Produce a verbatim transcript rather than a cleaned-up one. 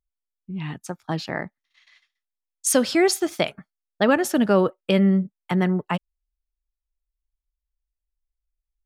Yeah, it's a pleasure. So here's the thing. Like, I'm just going to go in and then I